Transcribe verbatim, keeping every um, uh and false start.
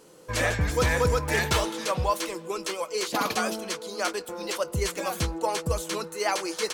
What the fuck, I'm walking, run down your age. I'm back to the king, I've been doing it for days. Get my foot gone, cross one day, I will hit.